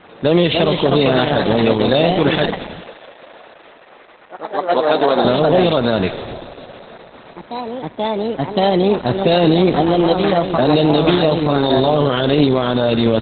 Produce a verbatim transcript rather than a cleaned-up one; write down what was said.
لم يشرك فيها أحد وهي ولاية الحج، وقد ولاه غير ذلك. الثاني الثاني الثاني أن النبي صلى الله عليه وعلى آله